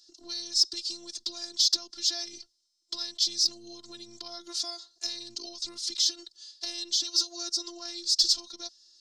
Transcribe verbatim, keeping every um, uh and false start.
We're speaking with Blanche Delpuget. Blanche is an award-winning biographer and author of fiction, and she was at Words on the Waves to talk about